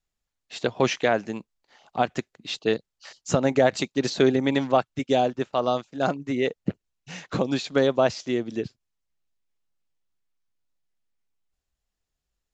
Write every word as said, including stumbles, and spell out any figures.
İşte hoş geldin. Artık işte sana gerçekleri söylemenin vakti geldi falan filan diye konuşmaya başlayabilir.